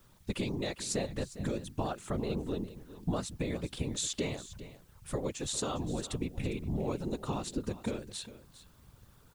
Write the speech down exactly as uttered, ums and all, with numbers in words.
The king next said that goods bought from England must bear the king's stamp, for which a sum was to be paid more than the cost of the goods.